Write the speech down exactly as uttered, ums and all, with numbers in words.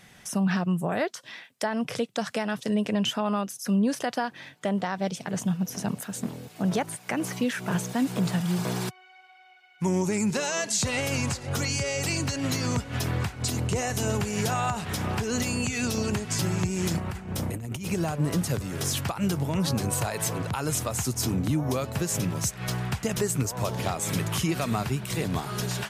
haben wollt, dann klickt doch gerne auf den Link in den Shownotes zum Newsletter, denn da werde ich alles nochmal zusammenfassen. Und jetzt ganz viel Spaß beim Interview. Moving the chains, creating the new. Together we are building unity. Energiegeladene Interviews, spannende Brancheninsights und alles, was du zu New Work wissen musst. Der Business Podcast mit Kira Marie Kremer.